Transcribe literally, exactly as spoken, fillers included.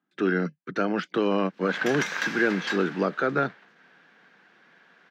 историю, потому что восьмого сентября началась блокада.